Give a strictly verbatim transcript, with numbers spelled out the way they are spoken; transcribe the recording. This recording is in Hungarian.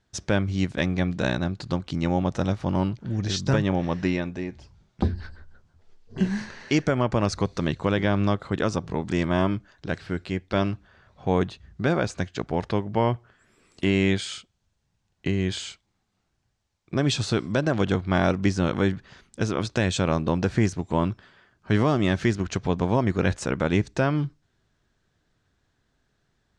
spam hív engem, de nem tudom, kinyomom a telefonon, Úristen. És benyomom a dé en dét. Éppen már panaszkodtam egy kollégámnak, hogy az a problémám legfőképpen, hogy bevesznek csoportokba, és, és nem is az, hogy benne vagyok már bizony, vagy ez teljesen random, de Facebookon, hogy valamilyen Facebook csoportba valamikor egyszer beléptem,